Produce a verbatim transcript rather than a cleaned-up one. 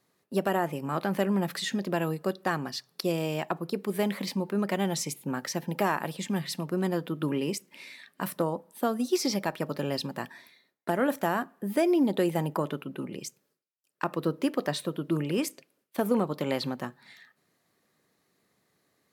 Για παράδειγμα, όταν θέλουμε να αυξήσουμε την παραγωγικότητά μας και από εκεί που δεν χρησιμοποιούμε κανένα σύστημα, ξαφνικά αρχίσουμε να χρησιμοποιούμε ένα to-do list, αυτό θα οδηγήσει σε κάποια αποτελέσματα. Παρ' όλα αυτά, δεν είναι το ιδανικό το to-do list. Από το τίποτα στο to-do list θα δούμε αποτελέσματα.